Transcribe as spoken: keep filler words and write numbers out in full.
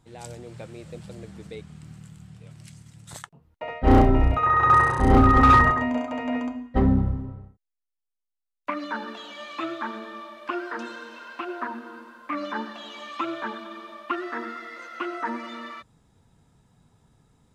Kailangan yung gamitin pag nagbe-bake. Yeah.